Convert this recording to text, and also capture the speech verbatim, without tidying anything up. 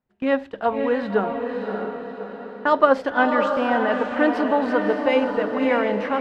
gift of wisdom. Help us to understand that the principles of the faith that we are entrusted